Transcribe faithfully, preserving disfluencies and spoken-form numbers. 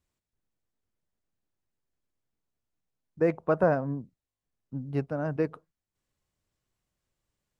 देख पता है, म, जितना देख,